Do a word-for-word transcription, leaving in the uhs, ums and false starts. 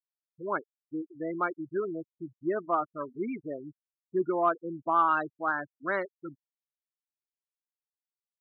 point. They might be doing this to give us a reason to go out and buy slash rent. So